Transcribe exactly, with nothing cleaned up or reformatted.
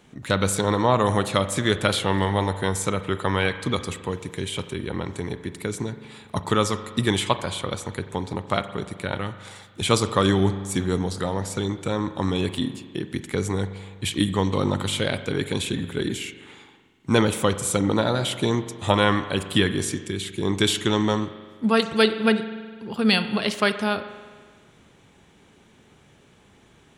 kell beszélni, hanem arról, hogyha a civil társadalomban vannak olyan szereplők, amelyek tudatos politikai stratégia mentén építkeznek, akkor azok igenis hatással lesznek egy ponton a pártpolitikára, és azok a jó civil mozgalmak szerintem, amelyek így építkeznek, és így gondolnak a saját tevékenységükre is. Nem egyfajta szembenállásként, hanem egy kiegészítésként, és különben... Vagy, vagy, vagy hogy mondjam, egyfajta